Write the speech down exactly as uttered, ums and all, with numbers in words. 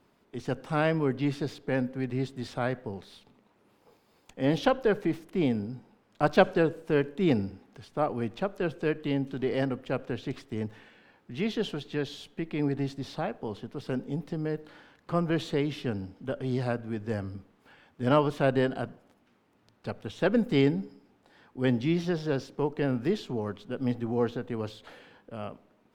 It's a time where Jesus spent with his disciples. And in chapter fifteen, uh, chapter thirteen, to start with, chapter thirteen to the end of chapter sixteen, Jesus was just speaking with his disciples. It was an intimate conversation that he had with them. Then all of a sudden, at chapter seventeen, when Jesus has spoken these words, that means the words that he was uh,